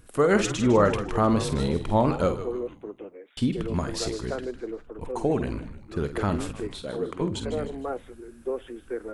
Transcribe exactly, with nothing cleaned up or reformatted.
First you are to promise me upon oath, keep my secret, according to the confidence I repose in you.